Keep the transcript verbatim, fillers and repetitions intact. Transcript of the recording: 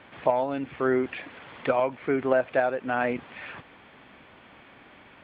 fallen fruit, dog food left out at night,